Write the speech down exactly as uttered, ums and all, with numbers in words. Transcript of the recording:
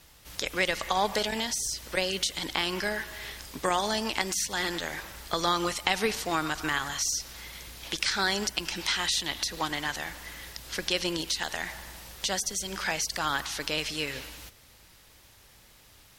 Get rid of all bitterness, rage, and anger, brawling and slander, along with every form of malice. Be kind and compassionate to one another, forgiving each other, just as in Christ God forgave you.